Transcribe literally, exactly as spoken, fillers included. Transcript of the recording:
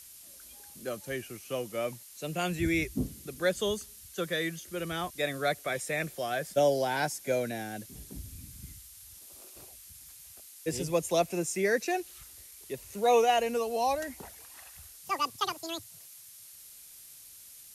That taste is so good. Sometimes you eat the bristles. It's okay, you just spit them out. Getting wrecked by sand flies. The last gonad. This is what's left of the sea urchin. You throw that into the water. So good. Check out the scenery.